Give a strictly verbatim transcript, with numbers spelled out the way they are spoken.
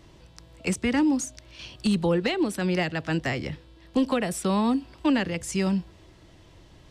Esperamos y volvemos a mirar la pantalla. Un corazón, una reacción.